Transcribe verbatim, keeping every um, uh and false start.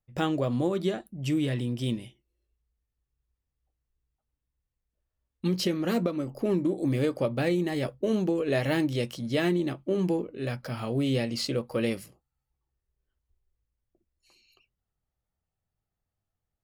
pangwa moja juu ya lingine. Mche mraba mwekundu umewekwa baina ya umbo la rangi ya kijani na umbo la kahawia lisilokolevu.